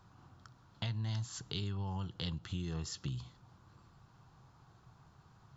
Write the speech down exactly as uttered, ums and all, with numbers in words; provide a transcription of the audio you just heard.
N S, AWOL and P O S B.